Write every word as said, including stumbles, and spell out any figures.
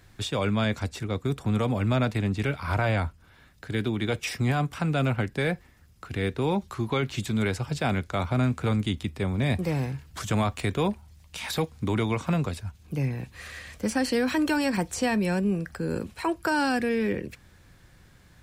그것이 얼마의 가치를 갖고 돈으로 하면 얼마나 되는지를 알아야 그래도 우리가 중요한 판단을 할 때 그래도 그걸 기준으로 해서 하지 않을까 하는 그런 게 있기 때문에 네. 부정확해도 계속 노력을 하는 거죠. 네. 근데 사실 환경의 가치하면 그 평가를